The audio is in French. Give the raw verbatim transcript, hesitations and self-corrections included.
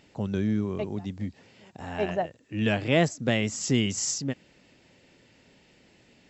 qu'on a eu au, au début. Euh, le reste, ben c'est... Si...